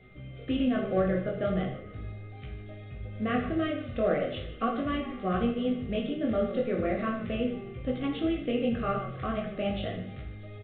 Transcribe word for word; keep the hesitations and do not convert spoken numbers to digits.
speeding up order fulfillment. Maximize storage. Optimize slotting means making the most of your warehouse space, potentially saving costs on expansions.